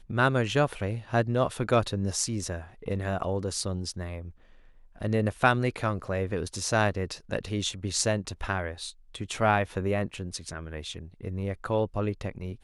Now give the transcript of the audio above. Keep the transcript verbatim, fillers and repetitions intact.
Mama Joffre had not forgotten the Caesar in her older son's name, and in a family conclave it was decided that he should be sent to Paris to try for the entrance examination in the École Polytechnique